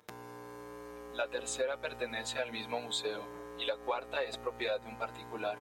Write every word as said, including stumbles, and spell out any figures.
La tercera pertenece al mismo museo y la cuarta es propiedad de un particular.